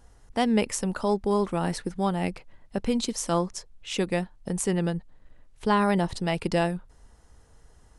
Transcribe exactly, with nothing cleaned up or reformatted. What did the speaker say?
Then mix some cold boiled rice with one egg, a pinch of salt, sugar and cinnamon. Flour enough to make a dough.